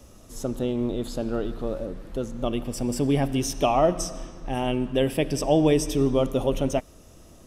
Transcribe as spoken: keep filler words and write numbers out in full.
something if sender equal uh, does not equal someone. So we have these guards, and their effect is always to revert the whole transaction.